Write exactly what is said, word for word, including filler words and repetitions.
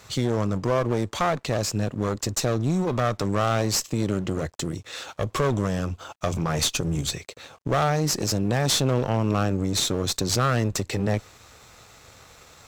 here on the Broadway Podcast Network to tell you about the Rise Theater Directory, a program of Maestro Music. Rise is a national online resource designed to connect